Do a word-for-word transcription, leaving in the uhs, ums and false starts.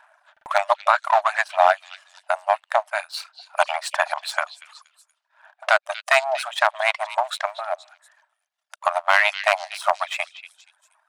who can look back over his life and not confess, at least to himself, that the things which have made him most a man are the very things from which he